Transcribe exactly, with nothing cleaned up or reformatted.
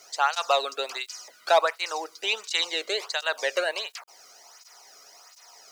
చాలా బాగుంటుంది. కాబట్టి నువ్వు టీమ్ చేంజ్ అయితే చాలా బెటర్ అని